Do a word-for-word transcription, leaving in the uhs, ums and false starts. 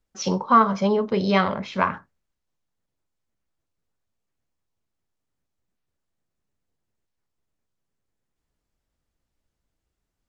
情况好像又不一样了，是吧？